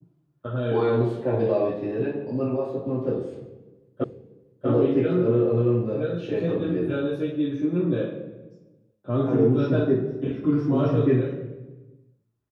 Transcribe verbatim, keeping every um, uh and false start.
Aha, evet. Boyalı kahve davetiyeleri. Onları WhatsApp'tan atarız. Ya Kanka da tek tek İlkan'ın ara- aralarında İlkan'ın şey yapalım şirketini diyelim. düzenlesek diye düşündüm de. Kanka Kanka çocuk bu zaten şirket beş kuruş bu maaş şirket alıyor.